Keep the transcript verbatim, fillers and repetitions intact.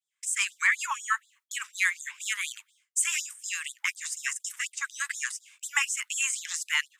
Say where you are, you know, you're, you're meeting. Say how you feel and exercise effective focus. It makes it easier to spend